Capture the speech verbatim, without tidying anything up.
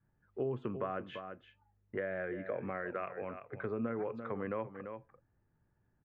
Awesome badge. Yeah, you got to marry that one because I know what's coming up.